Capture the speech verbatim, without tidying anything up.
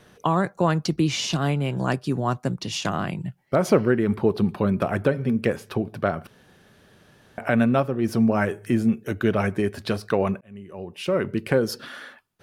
aren't going to be shining like you want them to shine. That's a really important point that I don't think gets talked about. And another reason why it isn't a good idea to just go on any old show, because